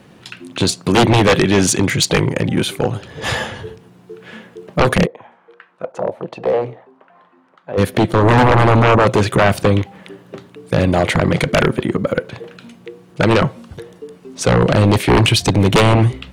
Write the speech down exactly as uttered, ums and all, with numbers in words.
Just believe me that it is interesting and useful. Okay, that's all for today. If people really want to know more about this graph thing, then I'll try and make a better video about it. Let me know. So, and if you're interested in the game,